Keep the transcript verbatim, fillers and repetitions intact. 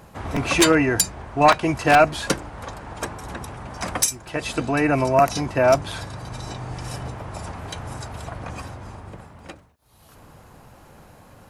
Make sure your locking tabs, you catch the blade on the locking tabs.